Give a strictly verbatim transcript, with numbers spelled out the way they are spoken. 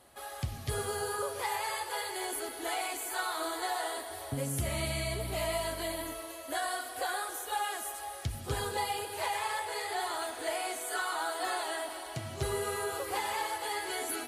They say in heaven, love comes first. We'll make heaven our place on earth. Ooh, heaven is a